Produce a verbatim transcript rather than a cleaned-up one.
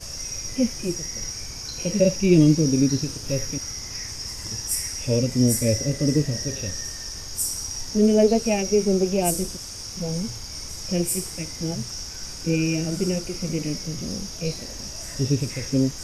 test की ma'am तो दिल्ली तुसी टेस्ट की शौहरत नो पैसा और थोड़े को सब कुछ है मैंने लगता कि आपकी ज़िंदगी आगे जाऊँ सेल्फ रिस्पेक्ट ना ते आप बिना किसी भी डर से जाओ ऐसा तुसी सक्सेसफुल